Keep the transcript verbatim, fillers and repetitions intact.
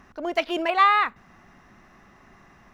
ก็มึงจะกินไหมล่ะ